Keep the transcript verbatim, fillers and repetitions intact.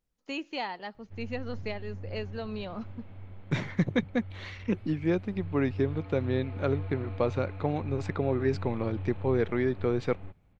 Justicia, la justicia social es, es lo mío. Y fíjate que, por ejemplo, también algo que me pasa, como, no sé cómo vives con lo del tipo de ruido y todo ese